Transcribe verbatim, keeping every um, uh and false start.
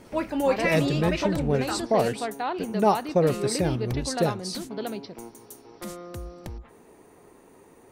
Add dimensions when it's sparse, but not clutter up the sound when it's dense.